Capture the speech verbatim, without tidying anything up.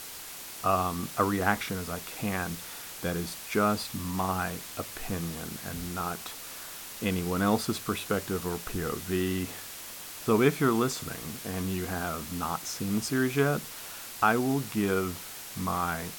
um, a reaction as I can that is just my opinion and not anyone else's perspective or P O V. So if you're listening and you have not seen the series yet, I will give my